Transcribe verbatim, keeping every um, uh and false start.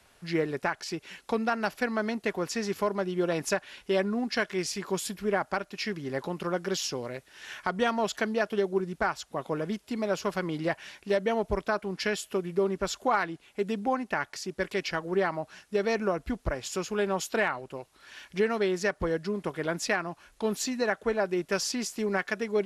G L Taxi condanna fermamente qualsiasi forma di violenza e annuncia che si costituirà parte civile contro l'aggressore. Abbiamo scambiato gli auguri di Pasqua con la vittima e la sua famiglia, gli abbiamo portato un cesto di doni pasquali e dei buoni taxi perché ci auguriamo di averlo al più presto sulle nostre auto. Genovese ha poi aggiunto che l'anziano considera quella dei tassisti una categoria